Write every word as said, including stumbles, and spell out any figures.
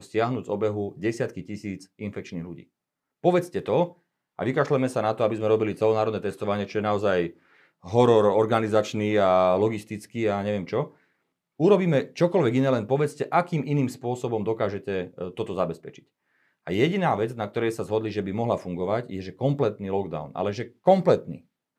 stiahnuť z obehu desiatky tisíc infekčných ľudí. Povedzte to a vykašleme sa na to, aby sme robili celonárodné testovanie, čo je naozaj horor organizačný a logistický a neviem čo. Urobíme čokoľvek iné, len povedzte, akým iným spôsobom dokážete toto zabezpečiť. A jediná vec, na ktorej sa zhodli, že by mohla fungovať, je, že kompletný lockdown. Ale že kompletný.